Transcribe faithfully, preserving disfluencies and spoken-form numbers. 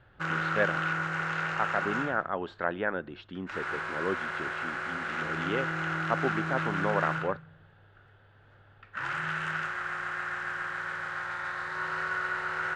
Sfera. Academia Australiană de Științe Tehnologice și Inginerie a publicat un nou raport